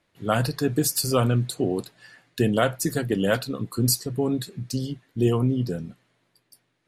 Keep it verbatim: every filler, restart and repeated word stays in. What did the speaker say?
Leitete bis zu seinem Tod den Leipziger Gelehrten- und Künstlerbund "Die Leoniden".